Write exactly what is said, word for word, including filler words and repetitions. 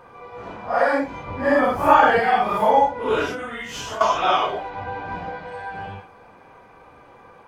I ain't never fighting up before. Well, let's really start now.